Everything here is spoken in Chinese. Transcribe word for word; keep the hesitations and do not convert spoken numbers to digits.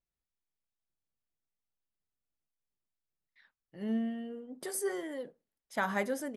嗯，就是小孩就是